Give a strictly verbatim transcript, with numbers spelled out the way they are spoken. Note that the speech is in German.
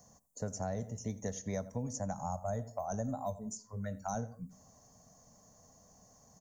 Zurzeit liegt der Schwerpunkt seiner Arbeit vor allem auf Instrumentalkomposition.